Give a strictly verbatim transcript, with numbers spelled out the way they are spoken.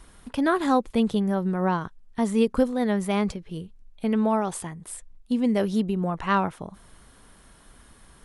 I cannot help thinking of Marat as the equivalent of Xantippe in a moral sense, even though he be more powerful.